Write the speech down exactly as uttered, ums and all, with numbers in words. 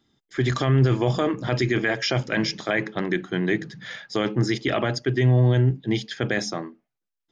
Für die kommende Woche hat die Gewerkschaft einen Streik angekündigt, sollten sich die Arbeitsbedingungen nicht verbessern.